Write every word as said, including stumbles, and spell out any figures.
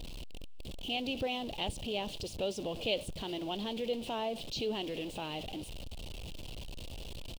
Handy brand S P F disposable kits come in one hundred five, two hundred five, and